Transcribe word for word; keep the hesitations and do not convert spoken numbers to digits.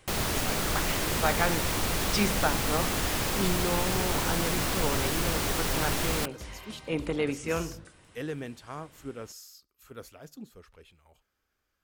sacan chispas, ¿no? Y no había visto leído ese personaje en televisión. Elementar für das, für das Leistungsversprechen auch.